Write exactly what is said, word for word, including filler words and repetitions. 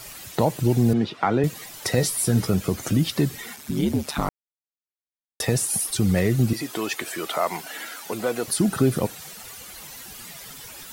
Dort wurden nämlich alle Testzentren verpflichtet, jeden Tag Tests zu melden, die sie durchgeführt haben. Und weil wir Zugriff auf